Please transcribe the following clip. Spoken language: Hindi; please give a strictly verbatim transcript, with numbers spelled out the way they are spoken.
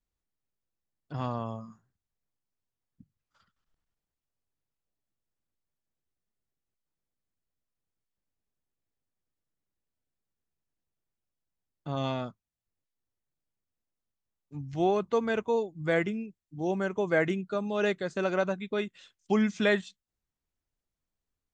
हाँ। हाँ वो तो मेरे को वेडिंग वो मेरे को वेडिंग कम और एक ऐसे लग रहा था कि कोई फुल फ्लेज।